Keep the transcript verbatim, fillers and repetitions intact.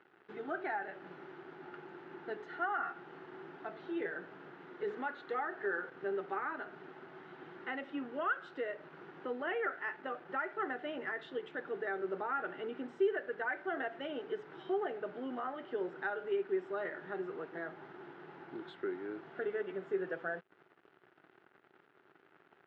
If you look at it, the top up here is much darker than the bottom. And if you watched it, the layer, the dichloromethane actually trickled down to the bottom. And you can see that the dichloromethane is pulling the blue molecules out of the aqueous layer. How does it look now? Looks pretty good. Pretty good. You can see the difference.